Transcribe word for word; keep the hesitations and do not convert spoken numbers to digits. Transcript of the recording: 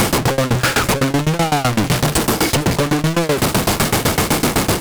con, con una con unos